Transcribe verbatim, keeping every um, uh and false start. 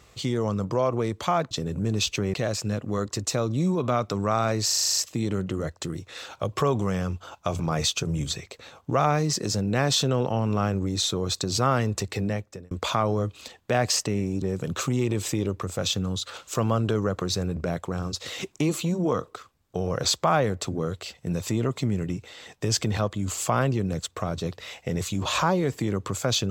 here on the Broadway Podcast and Administratecast Network to tell you about the Rise Theater Directory, a program of Maestra Music. Rise is a national online resource designed to connect and empower backstage and creative theater professionals from underrepresented backgrounds. If you work or aspire to work in the theater community, this can help you find your next project. And if you hire theater professionals,